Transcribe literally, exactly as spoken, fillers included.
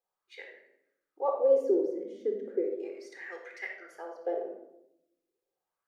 What resources should crew use to help protect themselves better?